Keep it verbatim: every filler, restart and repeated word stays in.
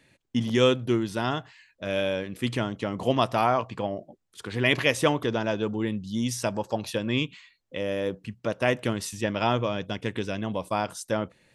il y a deux ans. Euh, une fille qui a, un, qui a un gros moteur, puis qu'on, parce que j'ai l'impression que dans la W N B A, ça va fonctionner. Euh, puis peut-être qu'un sixième rang, dans quelques années, on va faire... C'était un